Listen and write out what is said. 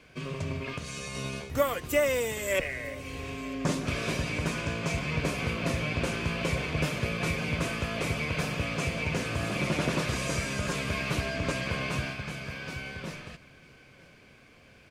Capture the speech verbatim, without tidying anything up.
Gauthier!